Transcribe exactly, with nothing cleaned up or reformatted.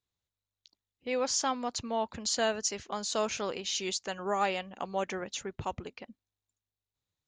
He was somewhat more conservative on social issues than Ryan, a moderate Republican.